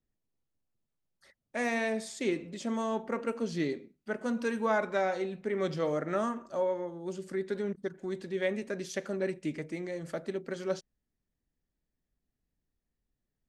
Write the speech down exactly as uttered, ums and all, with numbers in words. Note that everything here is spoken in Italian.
Eh, sì, diciamo proprio così. Per quanto riguarda il primo giorno, ho usufruito di un circuito di vendita di secondary ticketing, infatti l'ho preso la